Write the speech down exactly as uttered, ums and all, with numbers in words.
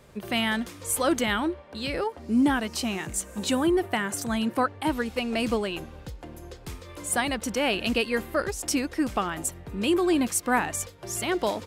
fan. Slow down? You? Not a chance. Join the fast lane for everything Maybelline. Sign up today and get your first two coupons. Maybelline Express. Sample